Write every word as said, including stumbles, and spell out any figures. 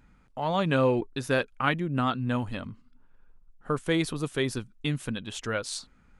All I know is that I do not know him." Her face was a face of infinite distress.